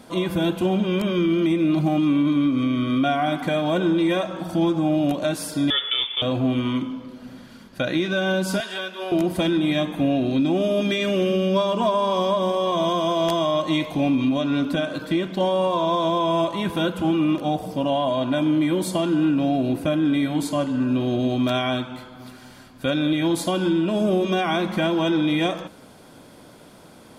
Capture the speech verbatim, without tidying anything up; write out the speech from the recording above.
طائفة منهم معك وليأخذوا أسلحتهم فإذا سجدوا فليكونوا من ورائكم ولتأت طائفة أخرى لم يصلوا فليصلوا معك فليصلوا معك وليأخذوا